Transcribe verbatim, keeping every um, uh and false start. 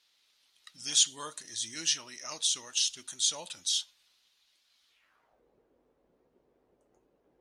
This work is usually outsourced to consultants.